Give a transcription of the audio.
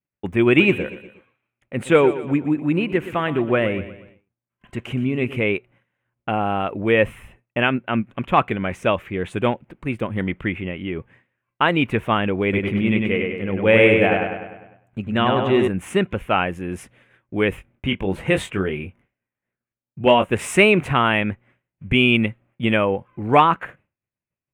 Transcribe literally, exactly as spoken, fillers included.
will do it either. And so we, we, we need to find a way to communicate uh, with, and I'm, I'm I'm talking to myself here, so don't please don't hear me preaching at you. I need to find a way to communicate in a way that acknowledges and sympathizes with people's history, while at the same time being, you know, rock